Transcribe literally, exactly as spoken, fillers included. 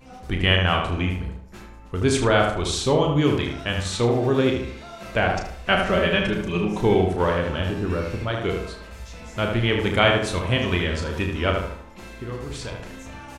began now to leave me, for this raft was so unwieldy and so overladen that, after I had entered the little cove where I had landed the rest of my goods, not being able to guide it so handily as I did the other, it overset.